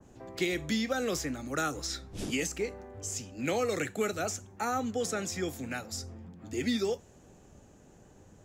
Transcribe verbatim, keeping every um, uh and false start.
¡Que vivan los enamorados! Y es que, si no lo recuerdas, ambos han sido funados, debido